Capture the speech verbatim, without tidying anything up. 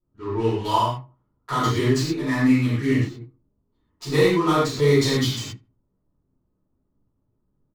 the rule of law, accountability, and ending impunity. Today, we'd like to pay attention to